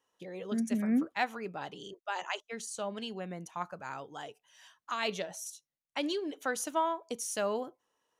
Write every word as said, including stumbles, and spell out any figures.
period. It looks mm-hmm. different for everybody. But I hear so many women talk about like, I just, and you, first of all, it's so